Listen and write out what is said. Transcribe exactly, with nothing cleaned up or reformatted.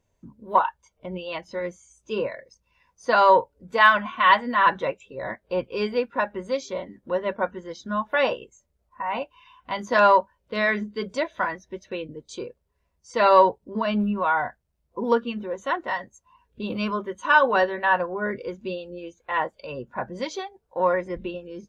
What? And the answer is stairs. So down has an object here. It is a preposition with a prepositional phrase. Okay? And so there's the difference between the two. So when you are looking through a sentence, being able to tell whether or not a word is being used as a preposition or is it being used